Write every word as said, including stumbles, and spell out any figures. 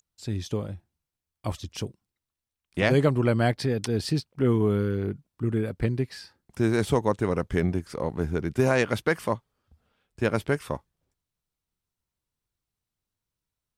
til historie, afsnit to. Ja. Jeg ved ikke, om du lader mærke til, at uh, sidst blev, uh, blev det et appendix. Det, jeg så godt, det var et appendix, og hvad hedder det? Det har jeg respekt for. Det har jeg respekt for.